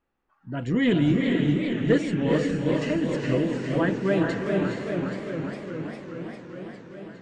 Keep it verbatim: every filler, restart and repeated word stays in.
But really, this was a telescope vibrating.